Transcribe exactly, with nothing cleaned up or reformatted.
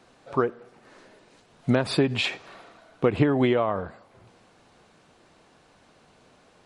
separate message, but here we are.